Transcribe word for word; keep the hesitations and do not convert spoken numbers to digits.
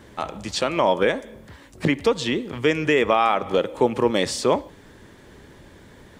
diciannove, CryptoG vendeva hardware compromesso